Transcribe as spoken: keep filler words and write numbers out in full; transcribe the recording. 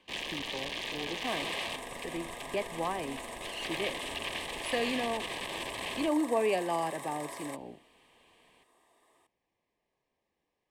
people all the time. So they get wise to this. So, you know, you know, we worry a lot about, you know,